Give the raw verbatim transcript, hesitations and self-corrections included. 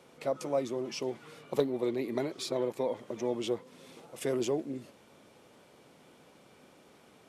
capitalise on it. So I think over the ninety minutes I would have thought a draw was a, a fair result. And